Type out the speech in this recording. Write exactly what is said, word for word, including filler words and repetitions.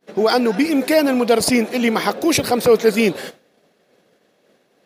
هو أنه بإمكان المدرسين اللي ما حقوش ال خمسة وثلاثين